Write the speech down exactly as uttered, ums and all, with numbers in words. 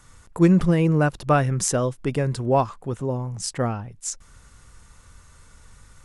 Gwynplaine, left by himself, began to walk with long strides.